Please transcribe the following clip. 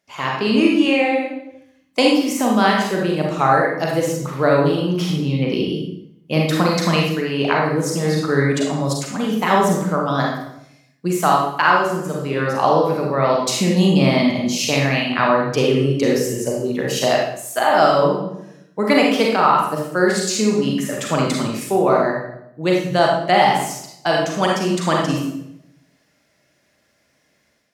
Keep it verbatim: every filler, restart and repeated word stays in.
Happy New Year! Thank you so much for being a part of this growing community. In twenty twenty-three, our listeners grew to almost twenty thousand per month. We saw thousands of leaders all over the world tuning in and sharing our daily doses of leadership. So we're going to kick off the first two weeks of twenty twenty-four with the best of twenty twenty.